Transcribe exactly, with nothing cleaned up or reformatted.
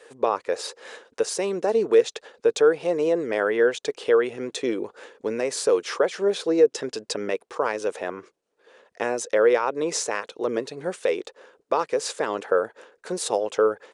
Bacchus, the same that he wished the Tyrrhenian mariners to carry him to, when they so treacherously attempted to make prize of him. As Ariadne sat lamenting her fate, Bacchus found her, consoled her,